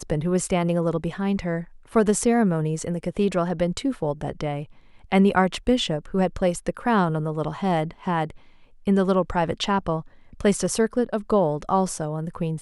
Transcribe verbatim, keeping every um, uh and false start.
husband, who was standing a little behind her, for the ceremonies in the cathedral had been twofold that day, and the archbishop, who had placed the crown on the little head, had, in the little private chapel, placed a circlet of gold also on the queen's